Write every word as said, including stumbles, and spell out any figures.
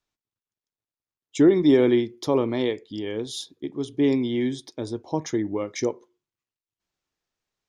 During the early Ptolemaic years, it was being used as a pottery workshop.